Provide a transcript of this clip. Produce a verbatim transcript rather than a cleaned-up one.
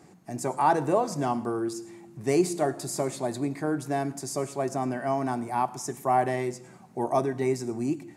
And so out of those numbers, they start to socialize. We encourage them to socialize on their own on the opposite Fridays or other days of the week,